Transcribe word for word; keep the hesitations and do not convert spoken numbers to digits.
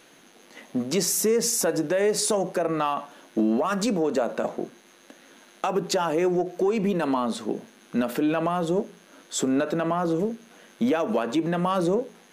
जिससे सजदे सौ करना वाजिब हो जाता हो। अब चाहे वो कोई भी नमाज हो, नफिल नमाज हो, सुन्नत नमाज हो या वाजिब नमाज हो